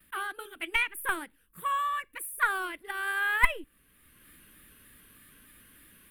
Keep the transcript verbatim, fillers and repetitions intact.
เออมึงเป็นแม่ประเสริฐโคตรประเสริฐเลย